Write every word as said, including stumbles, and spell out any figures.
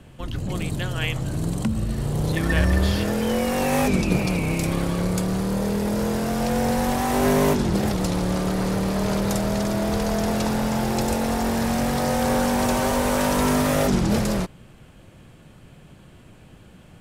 one twenty-nine. See what happens.